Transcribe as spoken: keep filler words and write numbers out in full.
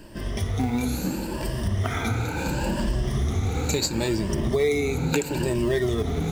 Tastes amazing. Way different than regular